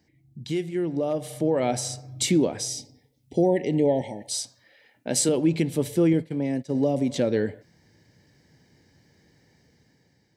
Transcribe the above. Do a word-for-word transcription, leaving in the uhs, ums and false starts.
Give your love for us to us. Pour it into our hearts uh, so that we can fulfill your command to love each other